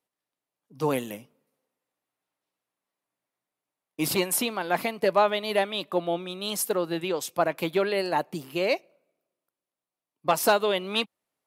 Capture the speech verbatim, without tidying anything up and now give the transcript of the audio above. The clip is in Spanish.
duele. Y si encima la gente va a venir a mí como ministro de Dios para que yo le latigue, basado en mi